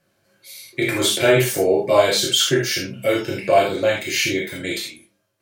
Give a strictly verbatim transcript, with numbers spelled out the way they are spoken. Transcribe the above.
It was paid for by a subscription opened by the Lancashire Committee.